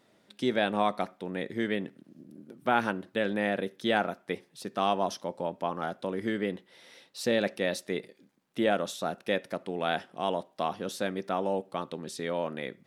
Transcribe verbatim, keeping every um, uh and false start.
kiveen hakattu, niin hyvin vähän Del Neri kierrätti sitä avauskokoonpanoa, että oli hyvin selkeästi tiedossa, että ketkä tulee aloittaa. Jos ei mitään loukkaantumisia ole, niin